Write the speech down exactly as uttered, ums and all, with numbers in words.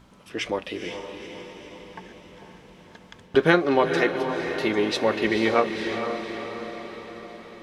for smart T V. Depending on what type of T V, smart T V you have.